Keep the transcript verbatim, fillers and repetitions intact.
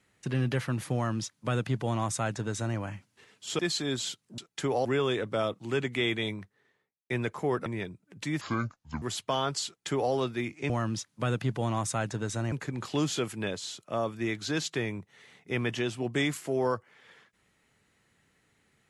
in different forms by the people on all sides of this anyway. So this is to all really about litigating in the court. Do you think the response to all of the forms by the people on all sides of this anyway inconclusiveness of the existing images will be for